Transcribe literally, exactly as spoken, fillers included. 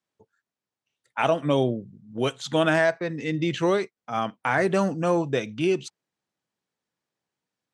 I don't know what's gonna happen in Detroit. Um, I don't know that Gibbs